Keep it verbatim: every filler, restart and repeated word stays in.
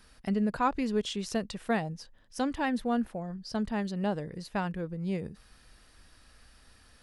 and in the copies which she sent to friends, sometimes one form, sometimes another, is found to have been used.